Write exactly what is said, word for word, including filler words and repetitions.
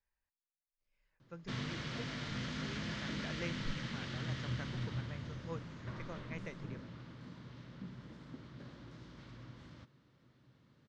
Vâng, thưa quý vị, thích thì là đã lên, nhưng mà đó là trong ca khúc của Văn Anh Phương thôi. Thế còn ngay tại thời điểm